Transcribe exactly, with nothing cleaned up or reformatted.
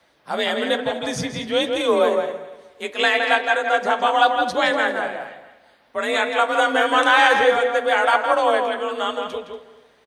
હવે એમને પબ્લિસિટી જોઈતી હોય એકલા એકલા કરતા છાપાવાળા પૂછવાય ના જાય, પણ અહીં આટલા બધા મહેમાન આયા છે વખતે બે આડા પડો એટલે પેલું નાનું છોટું